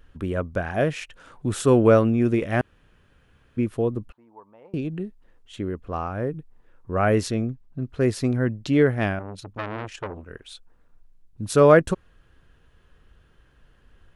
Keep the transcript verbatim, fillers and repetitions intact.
be abashed, who so well knew the answer before the plea were made, she replied, rising and placing her dear hands upon my shoulders. And so I told